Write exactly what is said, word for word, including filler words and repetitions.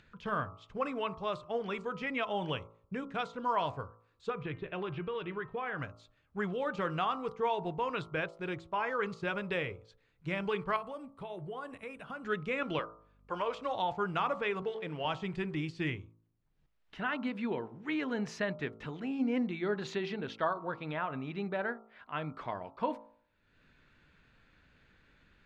Terms, twenty-one plus only, Virginia only. New customer offer. Subject to eligibility requirements. Rewards are non-withdrawable bonus bets that expire in seven days. Gambling problem? Call one eight hundred gambler. Promotional offer not available in Washington, D C Can I give you a real incentive to lean into your decision to start working out and eating better? I'm Carl Kof.